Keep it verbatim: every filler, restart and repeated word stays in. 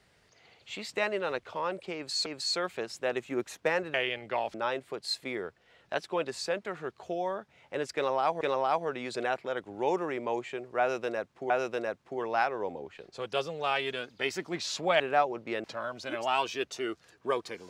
She's standing on a concave surface that if you expanded a in golf nine foot sphere, that's going to center her core, and it's going to allow her, going to allow her to use an athletic rotary motion rather than that poor, rather than that poor lateral motion. So it doesn't allow you to basically sweat it out would be in terms, and it allows you to rotate a little.